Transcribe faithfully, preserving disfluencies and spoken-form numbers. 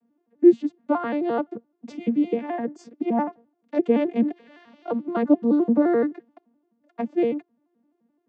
who's just buying up T V ads. Yeah, again, and uh, Michael Bloomberg, I think,